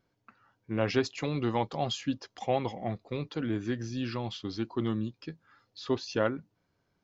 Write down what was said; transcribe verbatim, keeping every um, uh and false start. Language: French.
La gestion devant ensuite prendre en compte les exigences économiques, sociales,